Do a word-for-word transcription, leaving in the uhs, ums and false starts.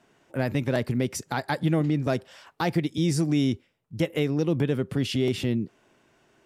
And I think that I could make, I, I, you know what I mean? Like I could easily get a little bit of appreciation